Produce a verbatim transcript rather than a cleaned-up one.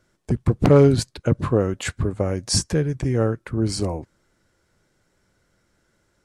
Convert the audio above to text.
The proposed approach provides state-of-the-art results.